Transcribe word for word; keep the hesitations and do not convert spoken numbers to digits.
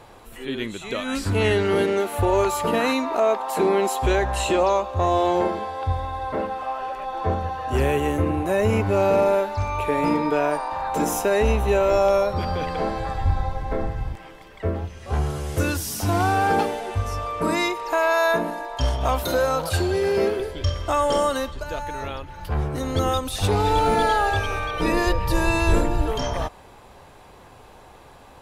feeding the ducks. In when the force came up to inspect your home. Yeah, your neighbor came back to save you. The signs we had, I felt you, I wanted just ducking around, and I'm sure you do.